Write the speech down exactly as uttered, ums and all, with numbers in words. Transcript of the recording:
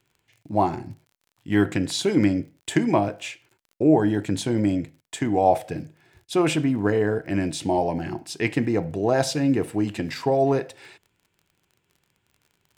wine. You're consuming too much or you're consuming too often. So it should be rare and in small amounts. It can be a blessing if we control it.